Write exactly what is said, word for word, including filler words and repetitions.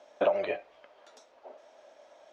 langue.